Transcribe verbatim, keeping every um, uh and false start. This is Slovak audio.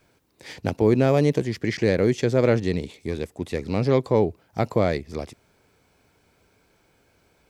Na pojednávanie totiž prišli aj rodičia zavraždených, Jozef Kuciak s manželkou, ako aj Zlati.